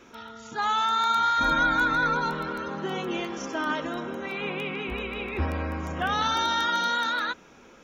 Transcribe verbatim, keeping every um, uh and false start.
Something inside of me.